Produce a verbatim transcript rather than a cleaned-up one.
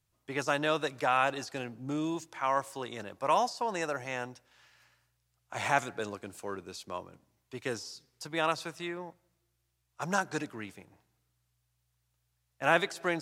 because I know that God is going to move powerfully in it. But also, on the other hand, I haven't been looking forward to this moment because, to be honest with you, I'm not good at grieving. And I've experienced